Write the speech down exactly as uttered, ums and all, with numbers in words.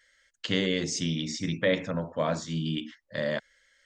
che si, si ripetono quasi